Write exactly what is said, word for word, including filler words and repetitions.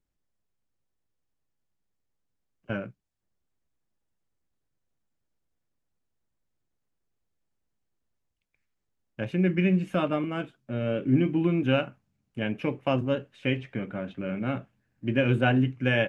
Evet. Ya şimdi birincisi adamlar e, ünü bulunca yani çok fazla şey çıkıyor karşılarına. Bir de özellikle